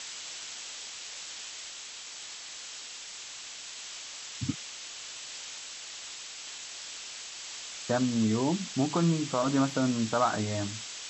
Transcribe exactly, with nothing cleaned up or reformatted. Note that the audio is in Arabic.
كام يوم؟ ممكن تقعدي مثلا سبع أيام.